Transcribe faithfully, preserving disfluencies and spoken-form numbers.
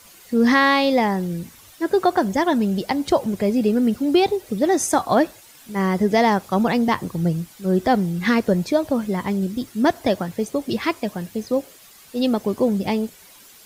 Thứ hai là nó cứ có cảm giác là mình bị ăn trộm một cái gì đấy mà mình không biết ấy, cũng rất là sợ ấy. Mà thực ra là có một anh bạn của mình mới tầm hai tuần trước thôi là anh ấy bị mất tài khoản Facebook, bị hack tài khoản Facebook. Thế nhưng mà cuối cùng thì anh